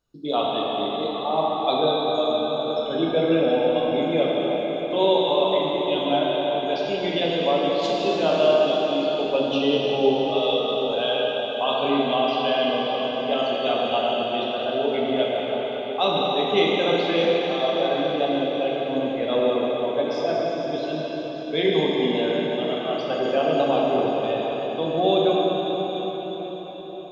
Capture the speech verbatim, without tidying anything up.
जी, आप देखिए कि आप अगर अ, स्टडी कर रहे हो अ, मीडिया को तो अ, इंडि मैं अ, वेस्टर्न मीडिया के बाद एक सबसे ज़्यादा जो चीज़ ओपन शेप हो अ, जो है आखिरी लास्ट स्टैंड और पता नहीं क्या से क्या बना के जो बेचता है वो इंडिया का है। अब देखिए एक तरफ से अ, अगर इंडिया में लगता है कि उन्होंने घेरा हुआ है उसको, अगर इस तरह की सिचुएशन बिल्ड होती है, है ना? इस तरह के ज़्यादा धमाके होते हैं, तो वो जो